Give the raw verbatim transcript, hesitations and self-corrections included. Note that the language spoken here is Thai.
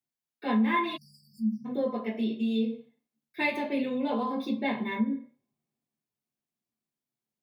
ก่อนหน้านี้ ทำตัวปกติดี ใครจะไปรู้ล่ะว่าเขาคิดแบบนั้น